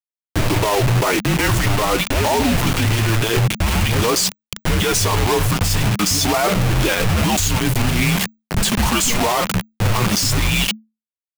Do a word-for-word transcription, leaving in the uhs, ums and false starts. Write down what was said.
about like everybody all over the internet, including us. Yes, I'm referencing the slap that Will Smith gave to Chris Rock on the stage